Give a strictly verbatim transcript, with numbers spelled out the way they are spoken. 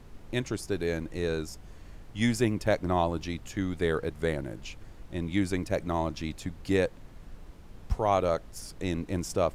interested in is using technology to their advantage and using technology to get products and, and stuff